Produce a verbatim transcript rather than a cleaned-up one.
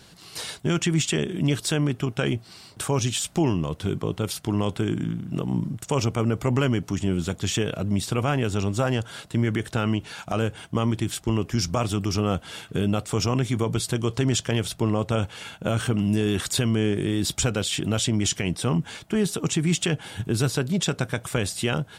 No i oczywiście nie chcemy tutaj tworzyć wspólnot, bo te wspólnoty no, tworzą pewne problemy później w zakresie administrowania, zarządzania tymi obiektami, ale mamy tych wspólnot już bardzo dużo na, natworzonych i wobec tego te mieszkania w wspólnotach chcemy sprzedać naszym mieszkańcom. Tu jest oczywiście zasadnicza taka kwestia,